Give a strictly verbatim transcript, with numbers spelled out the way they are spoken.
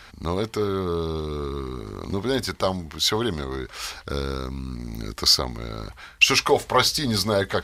Ну, это, ну, понимаете, там все время вы, э, это самое, Шишков, прости, не знаю как,